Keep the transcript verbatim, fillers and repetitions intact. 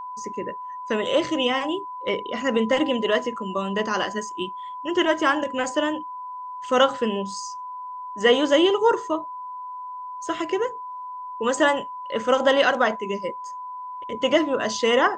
كده. فمن الاخر يعني احنا بنترجم دلوقتي الكومباوندات على اساس ايه؟ ان انت دلوقتي عندك مثلا فراغ في النص زيه زي الغرفة، صح كده؟ ومثلا الفراغ ده ليه اربع اتجاهات، اتجاه بيبقى الشارع